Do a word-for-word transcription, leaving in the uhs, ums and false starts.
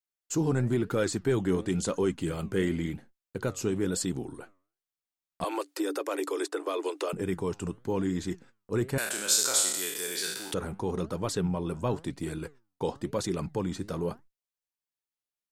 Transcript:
Suhonen vilkaisi peugeotinsa oikeaan peiliin ja katsoi vielä sivulle. Ammatti- ja taparikollisten valvontaan erikoistunut poliisi oli kääntymässä kasvitieteellisen puutarhan kohdalta vasemmalle vauhtitielle kohti Pasilan poliisitaloa